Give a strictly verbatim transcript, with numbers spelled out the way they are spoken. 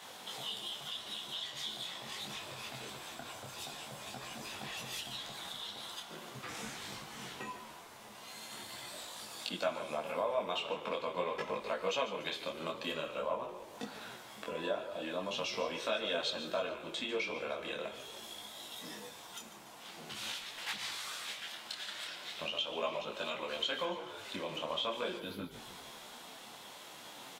Quitamos la rebaba, más por protocolo que por otra cosa, porque esto no tiene rebaba, pero ya ayudamos a suavizar y a asentar el cuchillo sobre la piedra. Nos aseguramos de tenerlo bien seco y vamos a pasarle desde el...